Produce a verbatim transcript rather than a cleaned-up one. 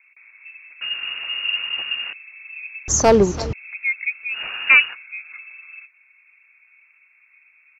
салют